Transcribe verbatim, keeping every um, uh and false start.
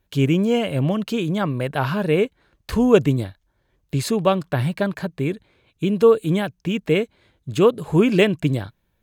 ᱠᱤᱨᱤᱧᱤᱭᱟᱹ ᱮᱢᱚᱱᱠᱤ ᱤᱧᱟᱹᱜ ᱢᱮᱫᱦᱟ ᱨᱮᱭ ᱛᱷᱩ ᱟᱫᱤᱧᱟ ᱾ ᱴᱤᱥᱩ ᱵᱟᱝ ᱛᱟᱦᱮᱸ ᱠᱟᱱ ᱠᱷᱟᱹᱛᱤᱨ ᱤᱧ ᱫᱚ ᱤᱧᱟᱹᱜ ᱛᱤ ᱛᱮ ᱡᱚᱫ ᱦᱩᱭ ᱞᱮᱱ ᱛᱤᱧᱟ ᱾